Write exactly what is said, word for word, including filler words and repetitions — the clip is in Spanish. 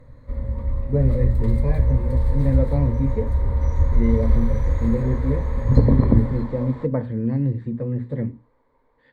Bueno, este, estaba mirando otra noticia de la contratación de Rusia y definitivamente Barcelona necesita un extremo.